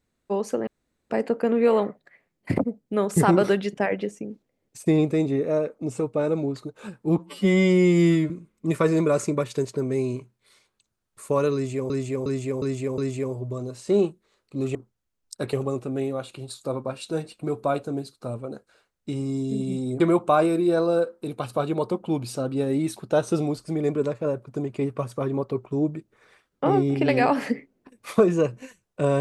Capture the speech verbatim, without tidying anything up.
Ouço, eu lembro do pai tocando violão. No sábado de tarde, assim. Sim, entendi. É, no seu pai era músico. O que me faz lembrar, assim, bastante também, fora Legião, Legião, Legião, Legião, Legião Urbana, sim, que Legião, aqui em Urbana também eu acho que a gente escutava bastante, que meu pai também escutava, né? Uhum. E o meu pai, ele, ela, ele participava de motoclube, sabe? E aí escutar essas músicas me lembra daquela época também que ele participava de motoclube. Oh, que E, legal. pois é.